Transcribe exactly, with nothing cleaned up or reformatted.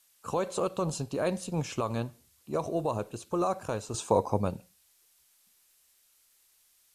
Kreuzottern sind die einzigen Schlangen, die auch oberhalb des Polarkreises vorkommen.